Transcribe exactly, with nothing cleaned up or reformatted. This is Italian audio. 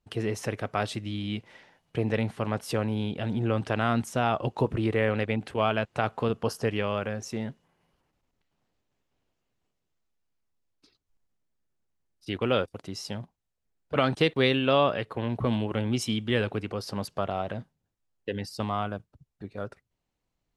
che essere capaci di prendere informazioni in lontananza o coprire un eventuale attacco posteriore, sì. Sì, quello è fortissimo. Però anche quello è comunque un muro invisibile da cui ti possono sparare. Ti è messo male, più che altro.